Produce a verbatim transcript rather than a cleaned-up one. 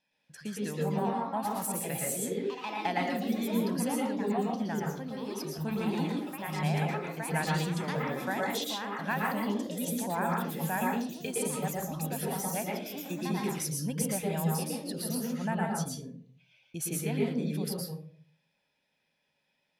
Triste roman en français facile. Elle a publié une douzaine de romans bilingues. Son premier livre, La mère, It's Not Easy to Learn French, raconte l'histoire d'une femme qui essaie d'apprendre le français et qui écrit son expérience sur son journal intime. Et ses derniers livres sont